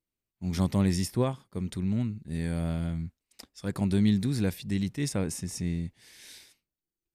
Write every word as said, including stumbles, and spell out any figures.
Donc j'entends les histoires, comme tout le monde. Et euh, c'est vrai qu'en deux mille douze, la fidélité, ça, c'est, c'est...